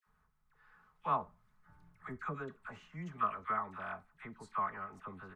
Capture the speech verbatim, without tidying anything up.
Well, we've covered a huge amount of ground there for people starting out in some positions.